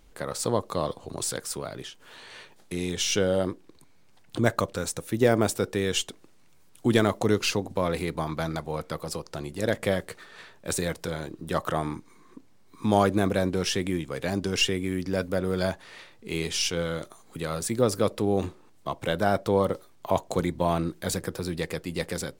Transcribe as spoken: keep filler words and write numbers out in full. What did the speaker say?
akár a szavakkal, homoszexuális. És uh, megkapta ezt a figyelmeztetést, ugyanakkor ők sok balhéban benne voltak az ottani gyerekek, ezért uh, gyakran majdnem rendőrségi ügy, vagy rendőrségi ügy lett belőle, és uh, ugye az igazgató, a Predator akkoriban ezeket az ügyeket igyekezett